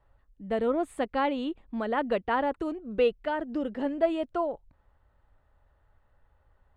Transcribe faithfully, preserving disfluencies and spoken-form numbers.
दररोज सकाळी मला गटारातून बेकार दुर्गंध येतो.